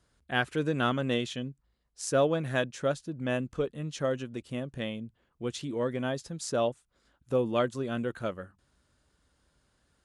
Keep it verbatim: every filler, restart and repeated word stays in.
After the nomination, Selwyn had trusted men put in charge of the campaign, which he organized himself, though largely undercover.